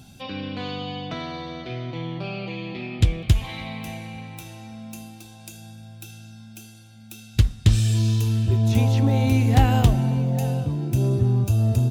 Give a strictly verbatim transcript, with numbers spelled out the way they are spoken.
Teach me how